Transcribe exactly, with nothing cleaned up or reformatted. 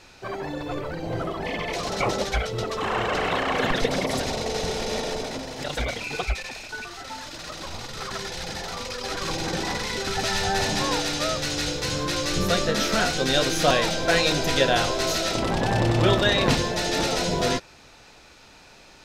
Like they're trapped on the other side, banging to get out. Will they?